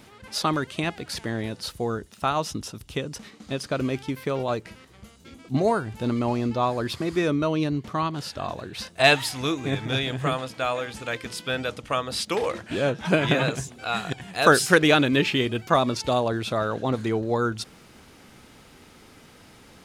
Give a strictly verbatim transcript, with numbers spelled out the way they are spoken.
summer camp experience for thousands of kids. And it's got to make you feel like more than a million dollars, maybe a million promise dollars. Absolutely, a million promise dollars that I could spend at the Promise store. Yes. yes. Uh, abs- for, for the uninitiated, promise dollars are one of the awards